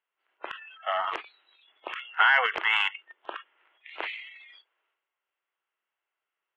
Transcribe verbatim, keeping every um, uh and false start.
Uh, I would be